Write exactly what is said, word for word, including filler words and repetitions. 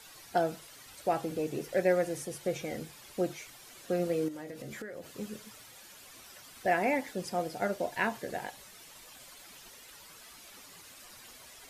of swapping babies, or there was a suspicion, which clearly might have been true. Mm-hmm. But I actually saw this article after that.